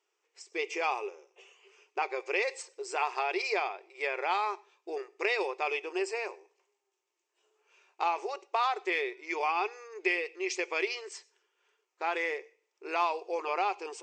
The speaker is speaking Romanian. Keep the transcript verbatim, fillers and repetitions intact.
specială. Dacă vreți, Zaharia era un preot al lui Dumnezeu. A avut parte Ioan de niște părinți care l-au onorat în